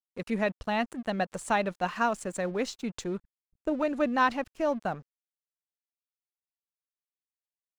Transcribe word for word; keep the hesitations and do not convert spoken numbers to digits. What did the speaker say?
If you had planted them at the side of the house as I wished you to, the wind would not have killed them."